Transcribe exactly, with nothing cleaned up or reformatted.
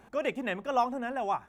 ก็เด็กที่ไหนมันก็ร้องเท่านั้นแหละว่ะ